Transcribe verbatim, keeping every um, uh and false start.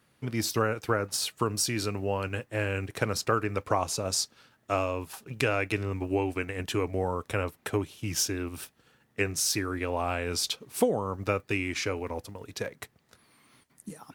of these thre- threads from season one and kind of starting the process of uh, getting them woven into a more kind of cohesive and serialized form that the show would ultimately take. Yeah.